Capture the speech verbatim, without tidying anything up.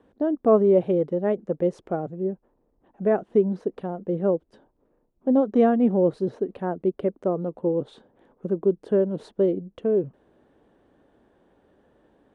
Don't bother your head, it ain't the best part of you, about things that can't be helped. We're not the only horses that can't be kept on the course with a good turn of speed too.